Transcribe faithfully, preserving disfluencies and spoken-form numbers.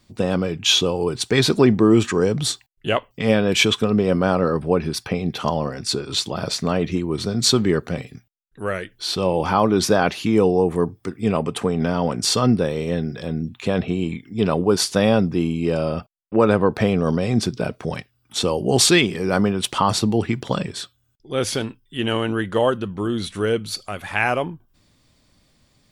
damage. So it's basically bruised ribs. Yep. And it's just going to be a matter of what his pain tolerance is. Last night he was in severe pain. Right. So how does that heal over, you know, between now and Sunday? And, and can he, you know, withstand the uh, whatever pain remains at that point? So we'll see. I mean, it's possible he plays. Listen, you know, in regard to bruised ribs, I've had them.